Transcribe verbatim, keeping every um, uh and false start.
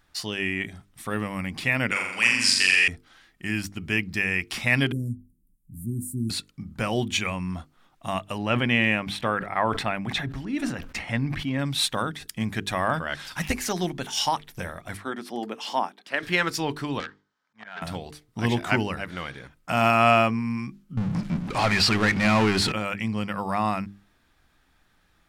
Obviously, for everyone in Canada, Wednesday is the big day. Canada versus Belgium, uh, eleven a.m. start our time, which I believe is a ten p.m. start in Qatar. Correct. I think it's a little bit hot there. I've heard it's a little bit hot. ten p.m. it's a little cooler. Yeah, I'm told. A little Actually, cooler. I have no idea. Um, obviously, right now is uh, England-Iran.